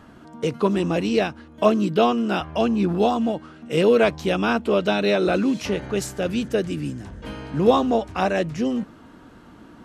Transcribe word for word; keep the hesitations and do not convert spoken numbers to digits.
E come Maria, ogni donna, ogni uomo è ora chiamato a dare alla luce questa vita divina. L'uomo ha raggiunto